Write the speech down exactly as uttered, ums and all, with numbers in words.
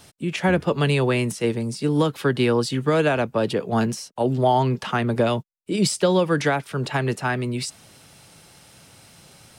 You try to put money away in savings. You look for deals. You wrote out a budget once a long time ago. You still overdraft from time to time and you